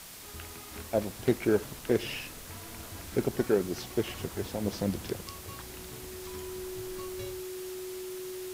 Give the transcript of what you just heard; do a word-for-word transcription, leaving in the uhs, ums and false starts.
I have a picture of a fish. Took a picture of this fish. Okay, so I'm gonna send it to you.